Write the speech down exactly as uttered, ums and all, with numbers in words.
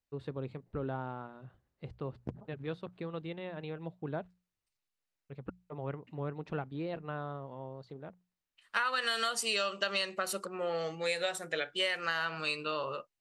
Reduce, por ejemplo, la, estos nerviosos que uno tiene a nivel muscular. Por ejemplo, mover, mover mucho la pierna o similar. Ah, bueno, no, sí, yo también paso como moviendo bastante la pierna, moviendo